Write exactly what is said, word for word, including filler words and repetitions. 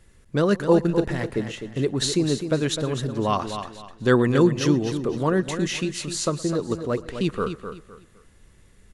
Melek opened the package, and it was seen that Featherstone had lost. There were no jewels, but one or two sheets of something that looked like paper.